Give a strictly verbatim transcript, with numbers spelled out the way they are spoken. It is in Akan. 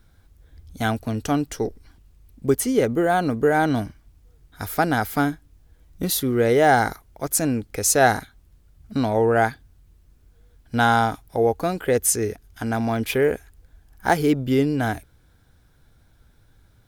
yankontonto. Boti ye brano brano. Afa na afa. Nsure ya oten kesa na ora. Na owo concrete anamontwe ahebien na